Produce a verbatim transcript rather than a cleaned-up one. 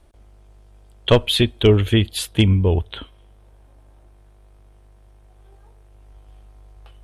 Topsy-turvy steamboat.